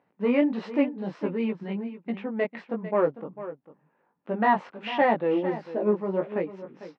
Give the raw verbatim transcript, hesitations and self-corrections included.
The indistinctness of evening intermixed and blurred them. The mask of shadow was over their faces.